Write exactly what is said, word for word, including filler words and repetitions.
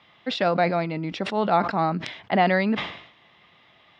show by going to Nutrafol dot com and entering the